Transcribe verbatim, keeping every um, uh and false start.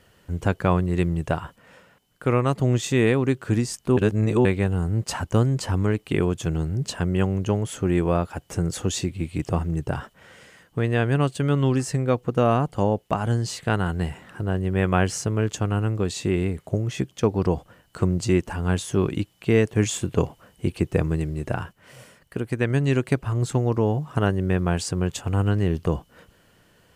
안타까운 일입니다. 그러나 동시에 우리 그리스도인에게는 자던 잠을 깨워주는 잠영종 수리와 같은 소식이기도 합니다. 왜냐하면 어쩌면 우리 생각보다 더 빠른 시간 안에 하나님의 말씀을 전하는 것이 공식적으로 금지당할 수 있게 될 수도 있기 때문입니다. 그렇게 되면 이렇게 방송으로 하나님의 말씀을 전하는 일도